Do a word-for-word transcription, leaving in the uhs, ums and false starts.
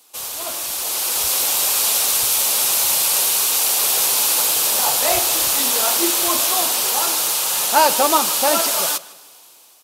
Ha tamam sen çık.